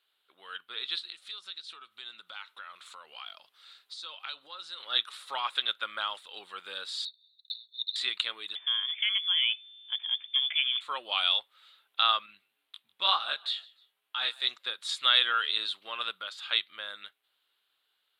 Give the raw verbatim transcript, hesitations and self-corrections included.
word, but it just it feels like it's sort of been in the background for a while. So I wasn't like frothing at the mouth over this. See, I can't wait to for a while. Um, but I think that Snyder is one of the best hype men